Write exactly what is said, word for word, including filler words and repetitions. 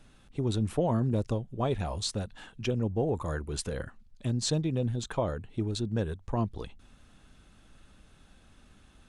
He was informed at the White House that General Beauregard was there, and sending in his card, he was admitted promptly.